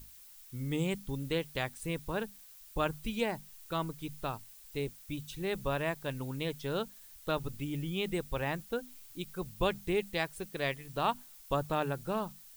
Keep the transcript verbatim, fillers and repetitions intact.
में तुं'दे टैक्सें पर परतियै कम्म कीता ते पिछले ब'रै कनूनें च तब्दीलियें दे परैंत्त इक बड्डे टैक्स क्रैडिट दा पता लग्गा।